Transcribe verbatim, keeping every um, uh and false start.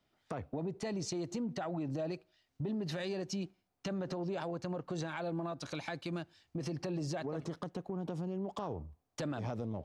طيب. وبالتالي سيتم تعويض ذلك بالمدفعية التي تم توضيحها وتمركزها على المناطق الحاكمة مثل تل الزعتر، والتي قد تكون هدفا للمقاومة تمام في هذا الموقف.